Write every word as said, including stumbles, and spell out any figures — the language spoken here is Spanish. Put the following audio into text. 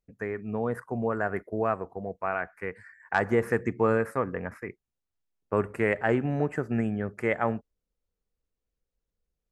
no es como el adecuado como para que haya ese tipo de desorden así. Porque hay muchos niños que, aunque